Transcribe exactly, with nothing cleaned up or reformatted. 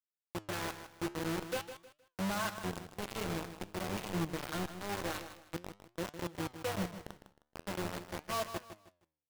ma vedremo sicuramente ancora